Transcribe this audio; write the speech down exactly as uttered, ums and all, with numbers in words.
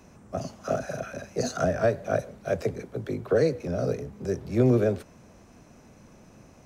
Well, uh, yeah, I, I, I think it would be great, you know, that, that you move in